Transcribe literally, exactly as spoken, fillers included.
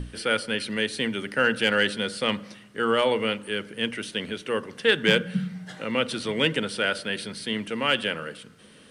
Assassination may seem to the current generation as some irrelevant, if interesting, historical tidbit, uh, much as the Lincoln assassination seemed to my generation.